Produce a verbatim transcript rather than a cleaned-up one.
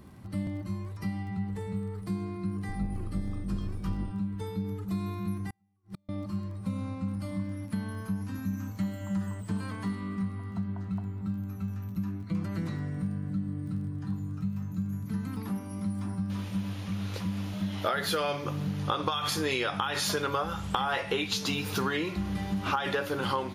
Alright, so I'm unboxing the iCinema i H D three high definition home